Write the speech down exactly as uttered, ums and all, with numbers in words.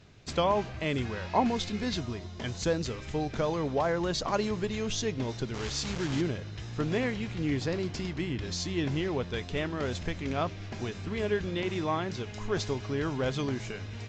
Installed anywhere, almost invisibly, and sends a full-color wireless audio-video signal to the receiver unit. From there, you can use any T V to see and hear what the camera is picking up with three hundred eighty lines of crystal clear resolution.